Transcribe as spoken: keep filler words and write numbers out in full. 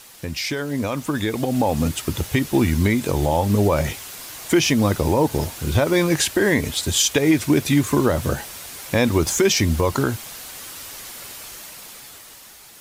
and sharing unforgettable moments with the people you meet along the way. Fishing like a local is having an experience that stays with you forever. And with Fishing Booker,